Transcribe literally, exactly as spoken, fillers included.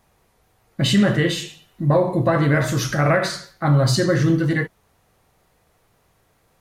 Així mateix, va ocupar diversos càrrecs en la seva junta directiva.